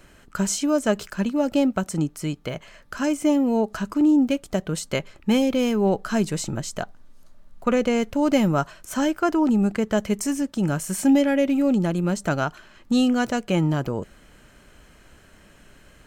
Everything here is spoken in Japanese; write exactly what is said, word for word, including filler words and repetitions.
柏崎刈羽原発について改善を確認できたとして命令を解除しました。これで東電は再稼働に向けた手続きが進められるようになりましたが、新潟県など